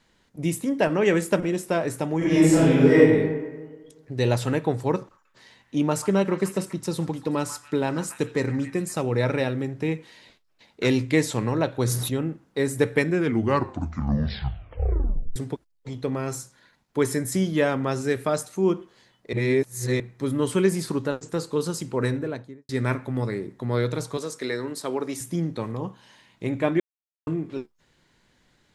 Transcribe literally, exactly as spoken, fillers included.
distinta, ¿no? Y a veces también está, está muy bien salir de, de la zona de confort. Y más que nada, creo que estas pizzas un poquito más planas te permiten saborear realmente el queso, ¿no? La cuestión es, depende del lugar, porque luego sí es un poquito más, pues sencilla, más de fast food, eh, se- pues no sueles disfrutar estas cosas y por ende la quieres llenar como de, como de otras cosas que le den un sabor distinto, ¿no? En cambio,